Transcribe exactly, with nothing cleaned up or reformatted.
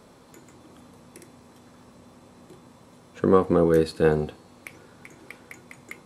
trim off my waste end,